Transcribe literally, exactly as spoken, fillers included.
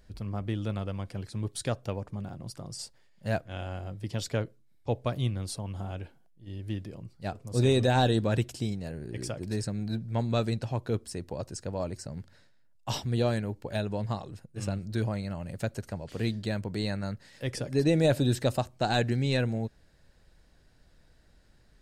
utan de här bilderna där man kan liksom uppskatta vart man är någonstans. Ja. Uh, vi kanske ska poppa in en sån här i videon. Ja, och det, det här är ju bara riktlinjer. Exakt. Det är liksom, man behöver inte haka upp sig på att det ska vara liksom ah, men jag är nog på elva och en halv. Det är sen, mm. Du har ingen aning. Fettet kan vara på ryggen, på benen. Exakt. Det, det är mer för att du ska fatta, är du mer mot